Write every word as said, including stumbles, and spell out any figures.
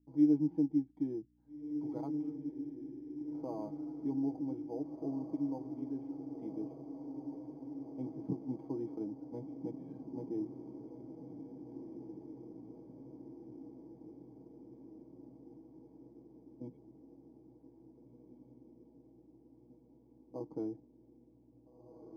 vidas no sentido que o gato, pá, eu morro mas volto, ou eu tenho nove vidas repetidas, em que sou uma pessoa diferente. Como é, como é, como é que é isso? Sim. Ok.